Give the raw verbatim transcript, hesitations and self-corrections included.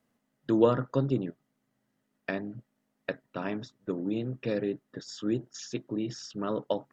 The war continued, and at times the wind carried the sweet sickly smell of